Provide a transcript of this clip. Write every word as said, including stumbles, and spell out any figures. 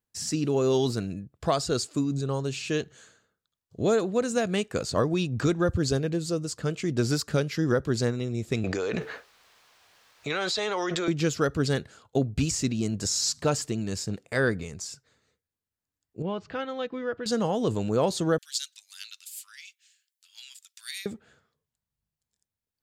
seed oils and processed foods and all this shit. What what does that make us? Are we good representatives of this country? Does this country represent anything good? You know what I'm saying? Or do we just represent obesity and disgustingness and arrogance? Well, it's kind of like we represent all of them. We also represent the land of the free, the home of the brave.